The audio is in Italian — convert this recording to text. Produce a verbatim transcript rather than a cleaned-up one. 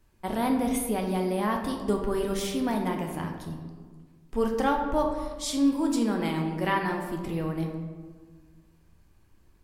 Arrendersi agli alleati dopo Hiroshima e Nagasaki. Purtroppo Shinguji non è un gran anfitrione.